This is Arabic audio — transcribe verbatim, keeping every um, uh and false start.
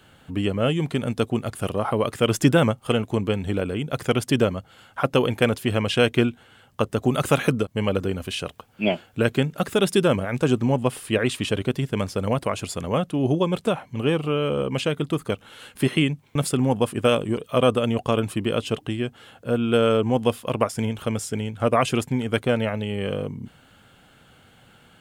بما يمكن أن تكون أكثر راحة وأكثر استدامة، خلينا نكون بين هلالين أكثر استدامة، حتى وإن كانت فيها مشاكل قد تكون أكثر حدة مما لدينا في الشرق. نعم. لكن أكثر استدامة، يعني تجد موظف يعيش في شركته ثمان سنوات وعشر سنوات وهو مرتاح من غير مشاكل تذكر، في حين نفس الموظف إذا أراد أن يقارن في بيئات شرقية، الموظف أربع سنين خمس سنين، هذا عشر سنين إذا كان يعني